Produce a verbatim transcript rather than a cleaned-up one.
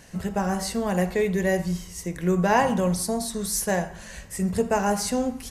Une préparation à l'accueil de la vie, c'est global dans le sens où ça, c'est une préparation qui